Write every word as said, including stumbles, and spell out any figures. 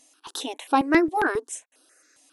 I can't find my words.